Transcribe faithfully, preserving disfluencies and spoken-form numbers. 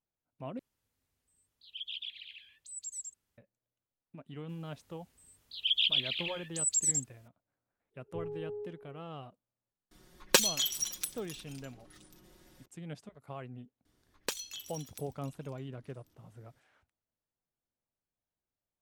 まあ、あれ、まあ、いろんな人、まあ、雇われでやってるみたいな。雇われでやってるから、まあ、一人死んでも、次の人が代わりに、ポンと交換すればいいだけだったはずが、